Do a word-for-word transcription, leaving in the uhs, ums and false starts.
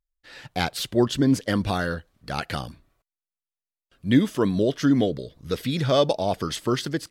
at sportsmans empire dot com. New from Moultrie Mobile, the Feed Hub offers first-of-its